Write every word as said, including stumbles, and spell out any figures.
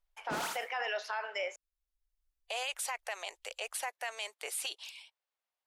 Estaba cerca de los Andes. Exactamente, exactamente, sí.